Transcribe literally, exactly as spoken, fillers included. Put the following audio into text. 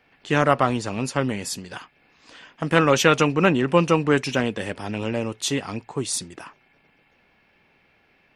기하라 방위상은 설명했습니다. 한편 러시아 정부는 일본 정부의 주장에 대해 반응을 내놓지 않고 있습니다.